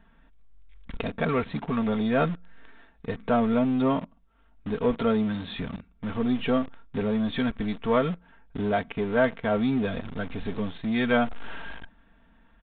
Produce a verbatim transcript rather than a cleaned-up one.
Que acá el versículo en realidad está hablando de otra dimensión, mejor dicho, de la dimensión espiritual, la que da cabida, la que se considera